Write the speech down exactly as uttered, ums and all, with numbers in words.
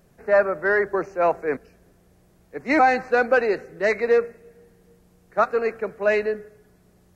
to have a very poor self-image. If you find somebody that's negative, constantly complaining,